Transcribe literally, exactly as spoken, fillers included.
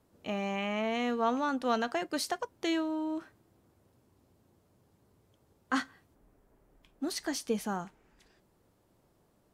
えー、ワンワンとは仲良くしたかったよ。あ、もしかしてさ、